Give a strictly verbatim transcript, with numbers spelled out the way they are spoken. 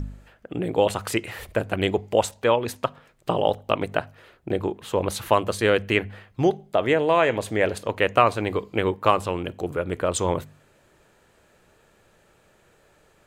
niin kuin osaksi tätä niin kuin postteollista taloutta, mitä niin kuin Suomessa fantasioitiin. Mutta vielä laajemmassa mielessä, okei, tämä on se niin kuin, niin kuin kansallinen kuvio, mikä on Suomessa